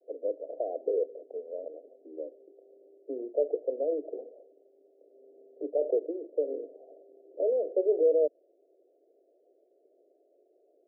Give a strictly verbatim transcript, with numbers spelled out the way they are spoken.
Это об этом я. И так это науку. И так это история. Она, что говорят,